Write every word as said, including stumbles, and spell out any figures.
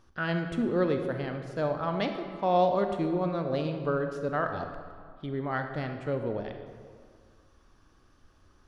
I'm too early for him, so I'll make a call or two on the lame birds that are up, he remarked and drove away.